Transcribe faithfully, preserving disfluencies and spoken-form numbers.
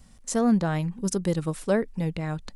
Celandine was a bit of a flirt, no doubt,